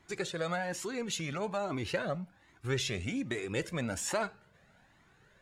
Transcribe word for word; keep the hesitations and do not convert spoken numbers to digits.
מוזיקה של המאה ה-עשרים שהיא לא באה משם, ושהיא באמת מנסה